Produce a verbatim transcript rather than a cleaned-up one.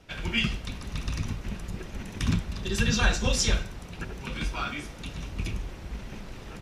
Убить! Перезаряжаюсь, го всех! Вот респа, риск.